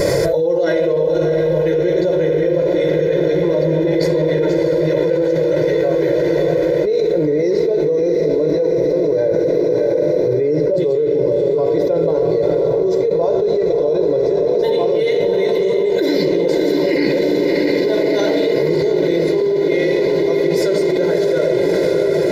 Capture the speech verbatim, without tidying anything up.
और आए लोग रेलवे के जब रेलवे भर्ती रेलवे के मुलाजिम ने इस मौके पर अपने नजर रखे यहाँ पे नहीं अंग्रेज का दौरे हुकूमत जब खत्म हुआ है अंग्रेज का दौरे हुकूमत पाकिस्तान बन गया उसके बाद तो ये बतौर मस्जिद